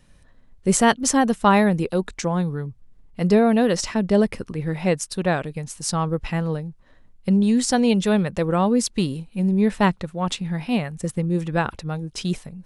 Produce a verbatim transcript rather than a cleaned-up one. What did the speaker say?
They sat beside the fire in the oak drawing-room, and Darrow noticed how delicately her head stood out against the somber paneling, and mused on the enjoyment there would always be in the mere fact of watching her hands as they moved about among the tea things.